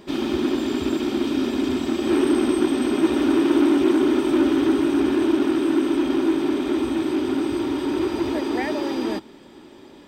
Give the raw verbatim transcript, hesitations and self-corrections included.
Like rattling the